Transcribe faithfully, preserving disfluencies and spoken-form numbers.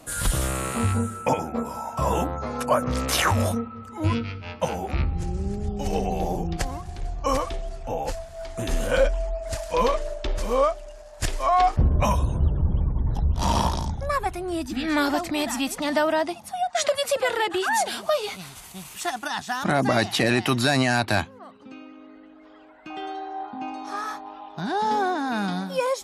Nawet niedźwiedź. Nawet niedźwiedź nie dał rady. Что мне теперь робить? Ой. Przepraszam. Пробачьте, але тут занято.